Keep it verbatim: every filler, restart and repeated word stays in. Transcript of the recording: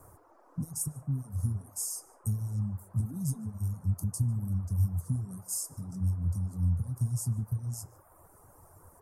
Next up, we have Helix. And the reason why I'm continuing to have Helix as an advertiser on the podcast is because